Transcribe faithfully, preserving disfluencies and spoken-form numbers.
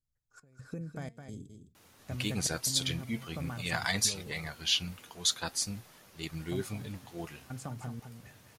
Im Gegensatz zu den übrigen eher einzelgängerischen Großkatzen leben Löwen in Rudel.